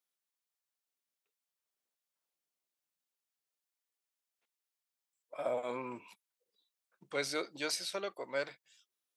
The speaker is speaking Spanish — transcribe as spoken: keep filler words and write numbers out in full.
Am, pues yo yo sí suelo comer